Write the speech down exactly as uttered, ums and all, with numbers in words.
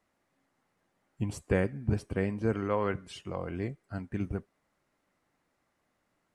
Instead, the stranger lowered slowly until the